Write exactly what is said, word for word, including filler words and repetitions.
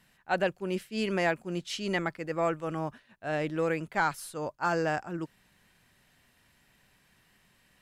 ad alcuni film e alcuni cinema che devolvono eh, il loro incasso al, al